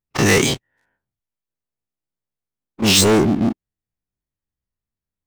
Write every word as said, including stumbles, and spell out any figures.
ابتدائي، مش زي